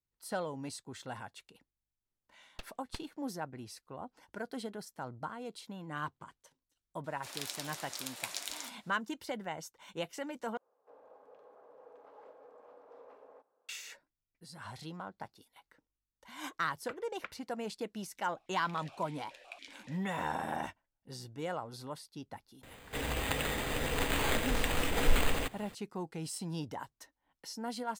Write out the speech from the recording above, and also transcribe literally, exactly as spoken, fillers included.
celou misku šlehačky. V očích mu zablísklo, protože dostal báječný nápad. Obrátil se na tatínka. Mám ti předvést, jak se mi tohle... Š, zahřímal tatínek. A co kdybych přitom ještě pískal, já mám koně? Ne, zbělal zlostí tatínek. Radši koukej snídat. Snažila